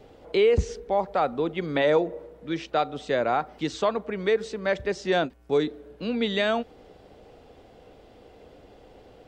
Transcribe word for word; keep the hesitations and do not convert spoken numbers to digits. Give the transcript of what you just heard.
exportador de mel do estado do Ceará, que só no primeiro semestre desse ano foi um milhão